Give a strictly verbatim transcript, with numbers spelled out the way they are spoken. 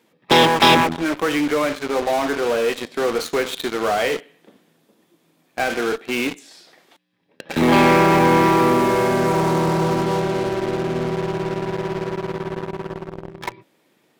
And of course, you can go into the longer delays. You throw the switch to the right, add the repeats.